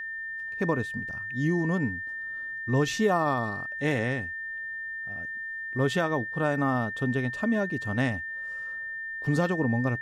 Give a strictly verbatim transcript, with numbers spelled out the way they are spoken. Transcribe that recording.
해버렸습니다. 이유는 러시아에 러시아가 우크라이나 전쟁에 참여하기 전에 군사적으로 뭔가를